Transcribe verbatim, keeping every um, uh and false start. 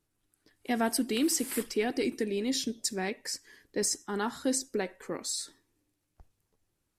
Er war zudem Sekretär des italienischen Zweigs des Anarchist Black Cross.